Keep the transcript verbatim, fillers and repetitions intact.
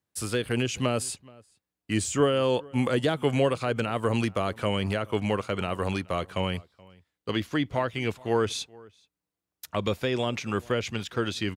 Zecher Nishmas Yisrael uh, Yaakov Mordechai ben Avraham Lipa Cohen. Yaakov Mordechai ben Avraham Lipa Cohen. There'll be free parking, of course. A buffet lunch and refreshments courtesy of